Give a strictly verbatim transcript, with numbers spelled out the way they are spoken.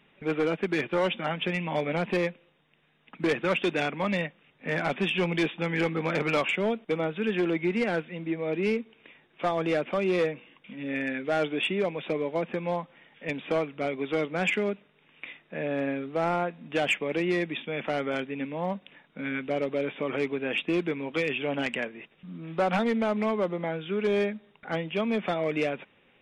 وزارت بهداشت و همچنین معاونت بهداشت و درمان ارتش جمهوری اسلامی ایران به ما ابلاغ شد. به منظور جلوگیری از این بیماری فعالیت‌های ورزشی و مسابقات ما امسال برگزار نشد و جشنواره بیستم فروردین ما برابر سالهای گذشته به موقع اجرا نگردید. بر همین مبنا و به منظور انجام فعالیت